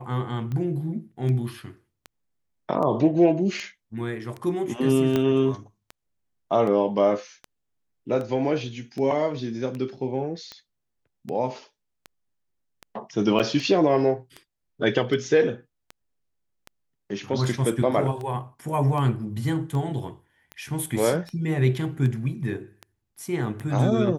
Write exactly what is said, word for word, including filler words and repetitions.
un, un bon goût en bouche. Ah, un bon goût en bouche? Ouais, genre comment tu t'assaisonnes, Hum, toi? alors, bah, f- là devant moi, j'ai du poivre, j'ai des herbes de Provence. Bof, ça devrait suffire normalement. Avec un peu de sel, et je Alors pense moi, que je je peux pense être que pas pour mal. avoir, pour avoir un goût bien tendre, je pense que si Ouais. tu mets avec un peu d'ouïe, tu sais, un peu de, un